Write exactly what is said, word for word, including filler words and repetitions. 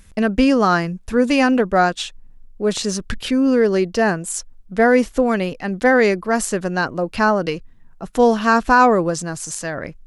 in a beeline through the underbrush, which is peculiarly dense, very thorny, and very aggressive in that locality. A full half hour was necessary.